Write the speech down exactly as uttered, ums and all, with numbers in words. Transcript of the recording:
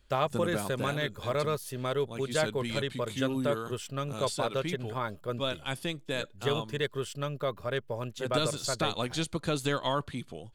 ତାପରେ ସେମାନେ ଘରର ସୀମାରୁ ପୂଜା କୋଠରୀ ପର୍ଯ୍ୟନ୍ତ କୃଷ୍ଣଙ୍କ ପାଦଚିହ୍ନ ଆଙ୍କନ୍ତି, ଯେଉଁଥିରେ କୃଷ୍ଣଙ୍କ ଘରେ ପହଞ୍ଚିବା ଦର୍ଶାଯାଇଥାଏ।